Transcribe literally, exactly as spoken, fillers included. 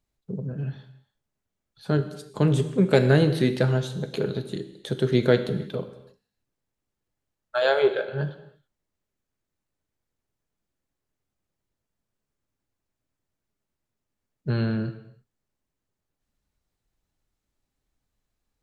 そうね。さっき、このじゅっぷんかん何について話したんだっけ、俺たち。ちょっと振り返ってみると。悩みだよね。うん。